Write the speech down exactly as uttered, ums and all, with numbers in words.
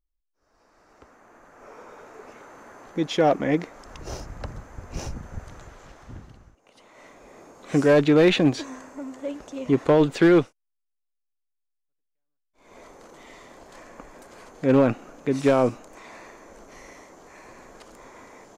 Good shot, Meg. Congratulations. Thank you. You pulled through. Good one. Good job.